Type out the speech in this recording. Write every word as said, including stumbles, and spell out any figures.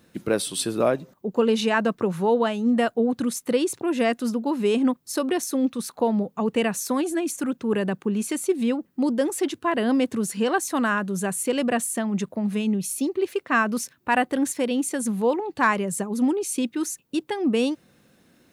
e presta sociedade. O colegiado aprovou ainda outros três projetos do governo sobre assuntos como alterações na estrutura da Polícia Civil, mudança de parâmetros relacionados à celebração de convênios simplificados para transferências voluntárias aos municípios e também